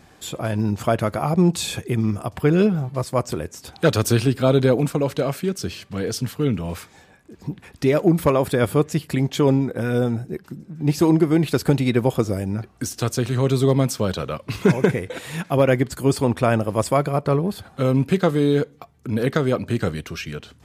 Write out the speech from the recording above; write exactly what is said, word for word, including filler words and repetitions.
Ein Freitagabend im April. Was war zuletzt? Ja, tatsächlich gerade der Unfall auf der A vierzig bei Essen-Fröhlendorf. Der Unfall auf der A vierzig klingt schon äh, nicht so ungewöhnlich, das könnte jede Woche sein, ne? Ist tatsächlich heute sogar mein zweiter da. Okay, aber da gibt's größere und kleinere. Was war gerade da los? Ein P K W, ein L K W hat einen P K W touchiert.